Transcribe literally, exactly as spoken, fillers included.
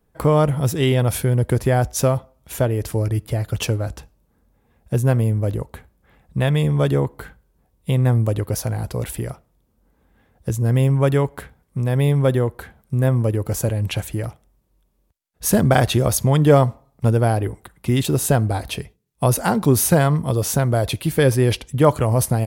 Amikor az éjjel a főnököt játsza, felét fordítják a csövet. Ez nem én vagyok. Nem én vagyok, én nem vagyok a szenátor fia. Ez nem én vagyok, nem én vagyok, nem vagyok a szerencse fia. Sam bácsi azt mondja, na de várjunk, ki is az a Sam bácsi? Az Uncle Sam, azaz Sam bácsi kifejezést gyakran használják